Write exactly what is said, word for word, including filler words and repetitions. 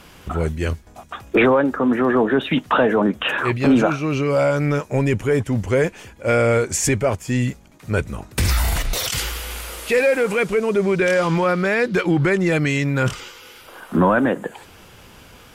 On voit bien. Johan comme Jojo, je suis prêt Jean-Luc. Eh bien Jojo, Johan, on est prêt, tout prêt. Euh, c'est parti maintenant. Quel est le vrai prénom de Boudère, Mohamed ou Benyamin? Mohamed.